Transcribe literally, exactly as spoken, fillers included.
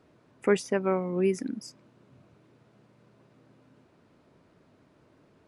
For several reasons.